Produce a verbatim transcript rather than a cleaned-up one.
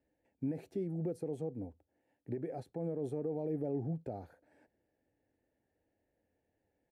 Nechtějí vůbec rozhodnout. Kdyby aspoň rozhodovali ve lhůtách.